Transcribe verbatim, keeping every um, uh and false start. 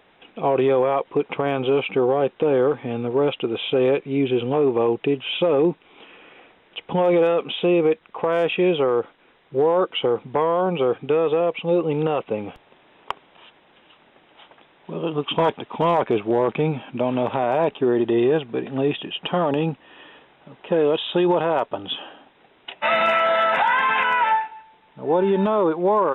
audio output transistor right there, and the rest of the set uses low voltage. So let's plug it up and see if it crashes or works or burns or does absolutely nothing. Well, it looks like the clock is working. Don't know how accurate it is, but at least it's turning. Okay, let's see what happens. Now, what do you know? It works.